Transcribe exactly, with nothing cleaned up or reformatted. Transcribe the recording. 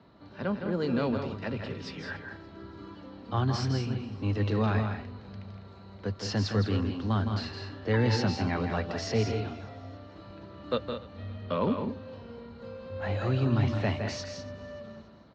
I don't really know what the etiquette is here. Honestly, neither do I. But since we're being blunt, there is something I would like to say to you. Uh, uh, oh? I owe you my thanks.